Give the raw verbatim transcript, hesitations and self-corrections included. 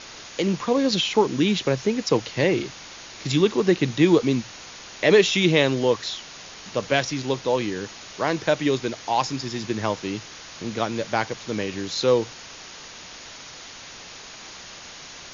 and he probably has a short leash, but I think it's okay. Because you look at what they can do. I mean, Emmett Sheehan looks the best he's looked all year. Ryan Pepio's been awesome since he's been healthy and gotten back up to the majors. So